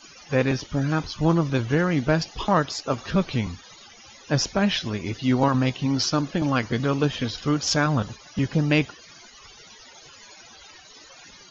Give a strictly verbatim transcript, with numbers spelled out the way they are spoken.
That is perhaps one of the very best parts of cooking. Especially if you are making something like a delicious fruit salad, you can make